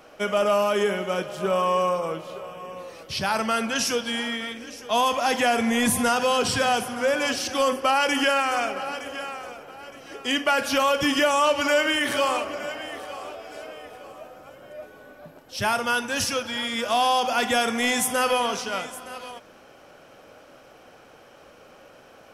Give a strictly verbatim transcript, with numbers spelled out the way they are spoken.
برای بچاش. شرمنده شدی؟ آب اگر نیست نباشد ولش کن، برگرد. این بچه ها دیگه آب نمیخواد. شرمنده شدی؟ آب اگر نیست نباشد